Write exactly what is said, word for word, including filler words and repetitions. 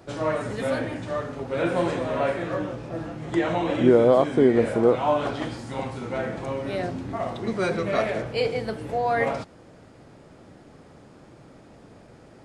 Yeah, I see it in Philip. All the juice is going to the bag of clothes. Yeah. Who played your costume? It is a Ford.